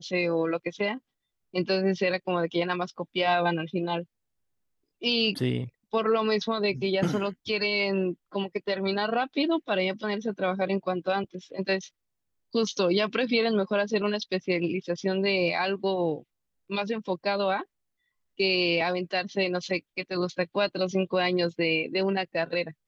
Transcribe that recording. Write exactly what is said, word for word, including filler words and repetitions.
clase o lo que sea. Entonces era como de que ya nada más copiaban al final. Y Sí, por lo mismo de que ya solo quieren como que terminar rápido para ya ponerse a trabajar en cuanto antes. Entonces, justo, ya prefieren mejor hacer una especialización de algo más enfocado a que aventarse, no sé, qué te gusta, cuatro o cinco años de, de una carrera.